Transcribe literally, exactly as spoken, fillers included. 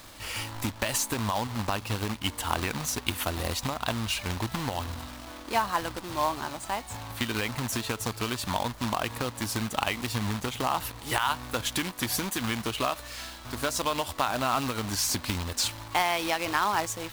Die beste Mountainbikerin Italiens, Eva Lerchner, einen schönen guten Morgen. Ja, hallo, guten Morgen allerseits. Viele denken sich jetzt natürlich, Mountainbiker, die sind eigentlich im Winterschlaf. Ja, das stimmt, die sind im Winterschlaf. Du fährst aber noch bei einer anderen Disziplin mit. Äh, ja genau, also ich